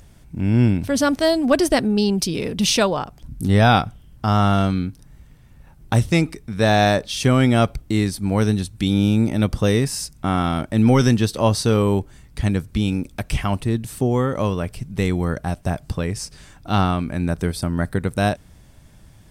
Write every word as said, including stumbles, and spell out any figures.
mm. for something. What does that mean to you to show up? Yeah. Um, I think that showing up is more than just being in a place, uh, and more than just also kind of being accounted for. Oh, like they were at that place, um, and that there's some record of that.